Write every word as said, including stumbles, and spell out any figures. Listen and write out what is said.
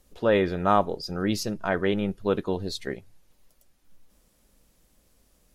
plays and novels in recent Iranian political history.